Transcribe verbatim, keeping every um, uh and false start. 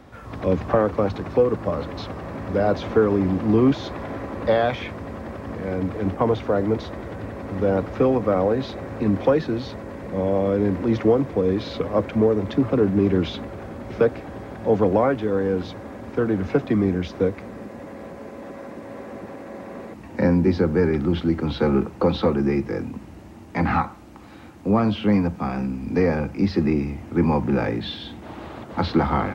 of pyroclastic flow deposits. That's fairly loose ash and, and pumice fragments that fill the valleys in places, uh, in at least one place, up to more than two hundred meters thick, over large areas thirty to fifty meters thick. And these are very loosely consol consolidated and hot. Once rained upon, they are easily remobilized as lahar.